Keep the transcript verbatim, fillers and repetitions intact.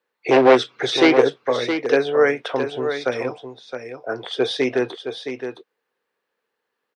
He was preceded by preceded Desiree Thompson Sale and succeeded succeeded